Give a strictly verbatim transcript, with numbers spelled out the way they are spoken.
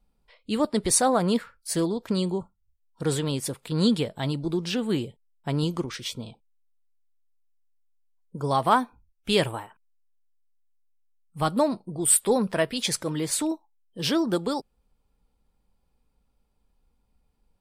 И вот написал о них целую книгу. Разумеется, в книге они будут живые, а не игрушечные. Глава первая. В одном густом тропическом лесу жил да был